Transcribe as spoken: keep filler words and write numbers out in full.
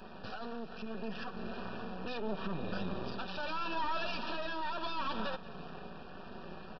أنت بحق محمد. السلام عليك يا أبا عبد